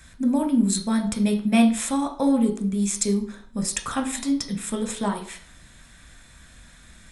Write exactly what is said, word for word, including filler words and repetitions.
The morning was one to make men far older than these two most confident and full of life.